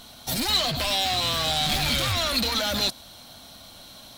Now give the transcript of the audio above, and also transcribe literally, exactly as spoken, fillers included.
Guapa, dándole a los